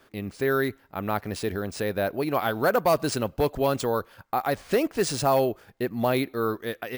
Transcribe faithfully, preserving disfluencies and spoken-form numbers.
In theory, I'm not going to sit here and say that, well, you know, I read about this in a book once, or I think this is how it might, or